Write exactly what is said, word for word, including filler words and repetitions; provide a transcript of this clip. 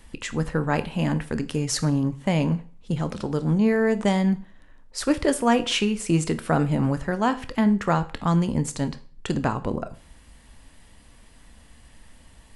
With her right hand for the gay swinging thing, he held it a little nearer, then, swift as light, she seized it from him with her left and dropped on the instant to the bow below.